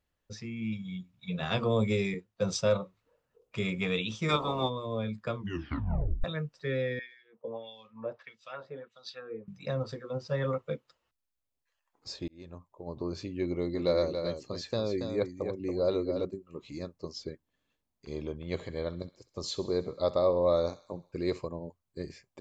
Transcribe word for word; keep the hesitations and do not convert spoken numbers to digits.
así y, y nada, como que pensar que, que brígido como el cambio entre como nuestra infancia y la infancia de hoy en día, no sé qué pensáis al respecto. Sí, ¿no? Como tú decís, yo creo que la, la infancia de hoy día está muy ligada a lo que es la tecnología, entonces eh, los niños generalmente están súper atados a, a un teléfono, eh,